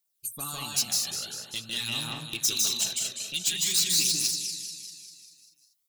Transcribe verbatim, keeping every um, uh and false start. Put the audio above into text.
Fine, Tesla. And now, it's a lecture. Introducing